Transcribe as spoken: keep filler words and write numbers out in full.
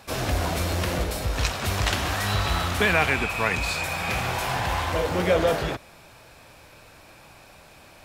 Ben arrête de Price. Oh, we got lucky.